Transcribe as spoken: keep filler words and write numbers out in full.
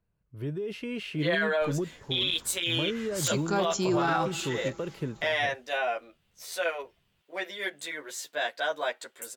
विदेशी शीरी कुमुद फूल मई या जून की चोटी पर खिलता है. And um, so, with your due respect, I'd like to present